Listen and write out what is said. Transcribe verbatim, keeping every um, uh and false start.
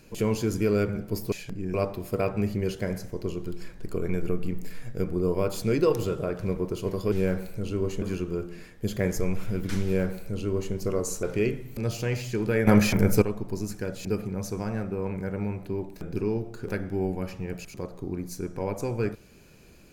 Wciąż jest wiele postulatów radnych i mieszkańców o to, żeby te kolejne drogi budować. No i dobrze, tak, no bo też o to chodzi, żyło się, żeby mieszkańcom w gminie żyło się coraz lepiej. Na szczęście udaje nam się co roku pozyskać dofinansowania do remontu dróg. Tak było właśnie w przypadku ulicy Pałacowej.